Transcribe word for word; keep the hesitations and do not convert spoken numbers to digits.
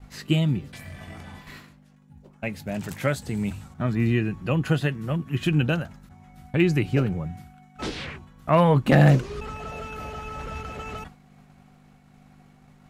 scam you. Thanks, man, for trusting me. That was easier than... Don't trust it. Don't, you shouldn't have done that. I used the healing one. Oh, God.